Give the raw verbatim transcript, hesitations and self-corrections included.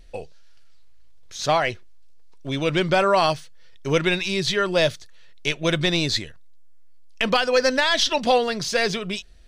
Oh, sorry. We would have been better off. It would have been an easier lift. It would have been easier. And by the way, the national polling says it would be